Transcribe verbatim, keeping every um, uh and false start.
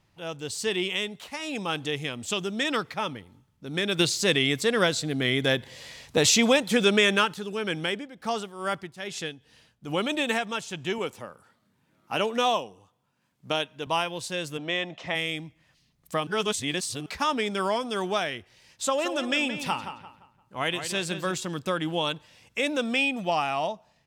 of the city and came unto him. So the men are coming, the men of the city. It's interesting to me that, that she went to the men, not to the women. Maybe because of her reputation, the women didn't have much to do with her. I don't know. But the Bible says the men came from the city and coming, they're on their way. So in, so the, in meantime, the meantime, all right, it right, says in verse number thirty-one, in the meanwhile,